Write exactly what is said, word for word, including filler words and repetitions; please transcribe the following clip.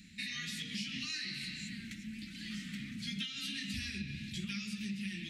our social life. twenty ten, twenty ten